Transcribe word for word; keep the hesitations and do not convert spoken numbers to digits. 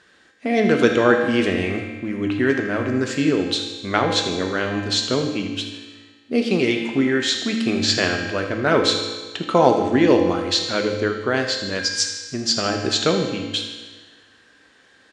And of a dark evening, we would hear them out in the fields, mousing around the stone heaps, making a queer squeaking sound like a mouse to call the real mice out of their grass nests inside the stone heaps.